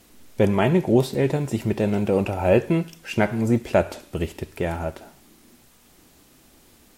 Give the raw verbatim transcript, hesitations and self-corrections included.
Wenn meine Großeltern sich miteinander unterhalten, schnacken sie platt, berichtet Gerhard.